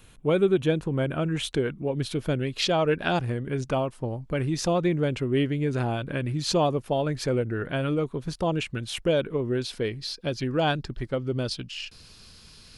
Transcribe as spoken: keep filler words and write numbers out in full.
Whether the gentleman understood what Mister Fenwick shouted at him is doubtful, but he saw the inventor waving his hand, and he saw the falling cylinder, and a look of astonishment spread over his face as he ran to pick up the message.